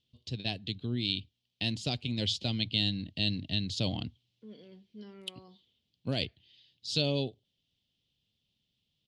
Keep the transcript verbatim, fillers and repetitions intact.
to that degree and sucking their stomach in and, and so on. Mm-mm, not at all. Right. So